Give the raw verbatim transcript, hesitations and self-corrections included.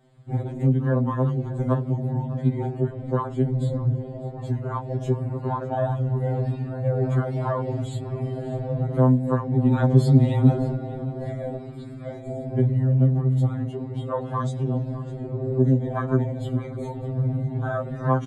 In our mind, we cannot go wrong pediatric projects to help the children of our lives with inherited problems. I come from Indianapolis, Indiana, and I've been here a number of times at Roosevelt Hospital. We're going to be operating this week.